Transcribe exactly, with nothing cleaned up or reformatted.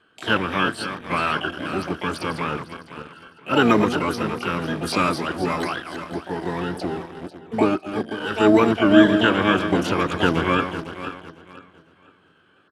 Kevin Hart's biography. This is the first time I I didn't know much about stand-up comedy besides like who I like before going into it. But if it wasn't for reading Kevin Hart's book, shout out to Kevin Hart.